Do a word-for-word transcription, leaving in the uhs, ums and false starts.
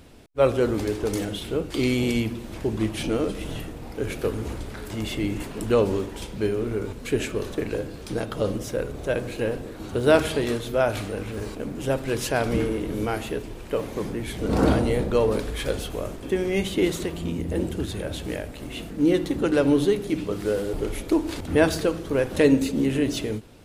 Bardzo lubię to miasto i publiczność. Zresztą dzisiaj dowód był, że przyszło tyle na koncert. Także to zawsze jest ważne, że za plecami ma się tą publiczność, a nie gołe krzesła. W tym mieście jest taki entuzjazm jakiś. Nie tylko dla muzyki, bo dla sztuki. Miasto, które tętni życiem.